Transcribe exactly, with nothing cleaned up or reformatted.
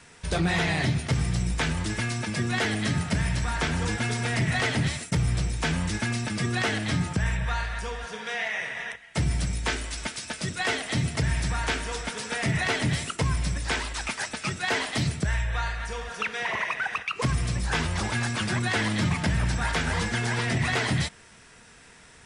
The man.